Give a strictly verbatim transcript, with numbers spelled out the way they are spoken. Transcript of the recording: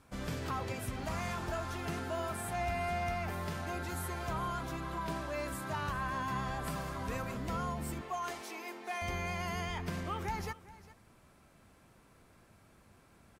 Alguém se lembra de você? Eu disse onde tu estás. Meu irmão se põe de pé. O rege...